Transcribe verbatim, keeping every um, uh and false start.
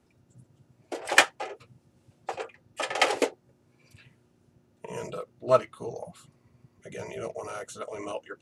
And uh, let it cool off. Again, you don't want to accidentally melt your